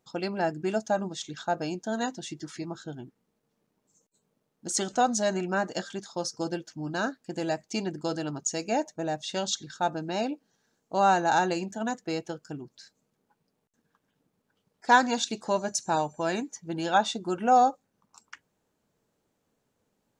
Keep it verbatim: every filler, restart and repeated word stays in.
יכולים להגביל אותנו בשליחה באינטרנט או שיתופים אחרים. בסרטון זה נלמד איך לדחוס גודל תמונה כדי להקטין את גודל המצגת ולאפשר שליחה במייל או העלאה לאינטרנט ביתר קלות. כאן יש לי קובץ פאורפוינט ונראה שגודלו